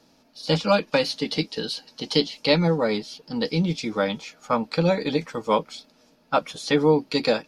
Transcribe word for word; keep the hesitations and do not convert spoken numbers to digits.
Satellite-based detectors detect gamma rays in the energy range from kiloelectrovolts up to several gigaelectronvolts.